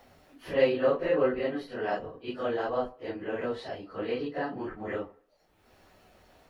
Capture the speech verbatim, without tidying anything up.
Fray Lope volvió a nuestro lado, y con la voz temblorosa y colérica murmuró: